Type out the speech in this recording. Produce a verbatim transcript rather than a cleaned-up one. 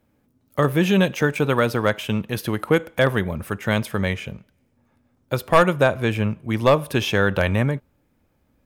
Our vision at Church of the Resurrection is to equip everyone for transformation. As part of that vision, we love to share dynamic